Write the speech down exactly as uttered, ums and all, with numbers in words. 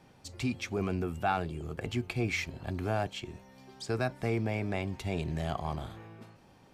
teach women the value of education and virtue so that they may maintain their honor.